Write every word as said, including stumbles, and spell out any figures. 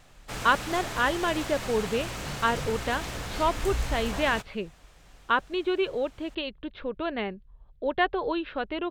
আপনার আলমারিটা পড়বে আর ওটা ছ ফুট সাইজে আছে, আপনি যদি ওর থেকে একটু ছোটো নেন, ওটা তো ওই সতেরো